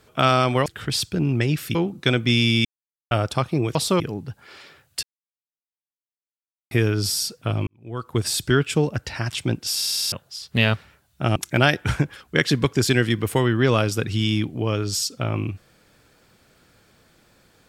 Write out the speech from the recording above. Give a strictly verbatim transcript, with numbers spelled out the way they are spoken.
Um, we're Crispin Mayfield going to be uh, talking with also his um, work with spiritual attachment styles. Yeah. Um, and I, we actually booked this interview before we realized that he was um,